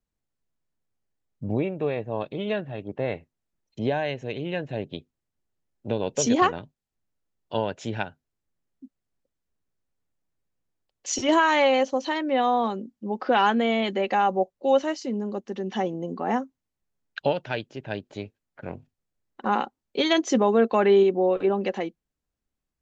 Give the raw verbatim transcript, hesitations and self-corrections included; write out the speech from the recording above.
무인도에서 일 년 살기 대 지하에서 일 년 살기. 넌 어떤 게 더 지하? 나아? 어, 지하. 지하에서 살면 뭐 그 안에 내가 먹고 살 수 있는 것들은 다 있는 거야? 어, 다 있지, 다 있지. 그럼. 아, 일 년치 먹을 거리 뭐 이런 게 다 있.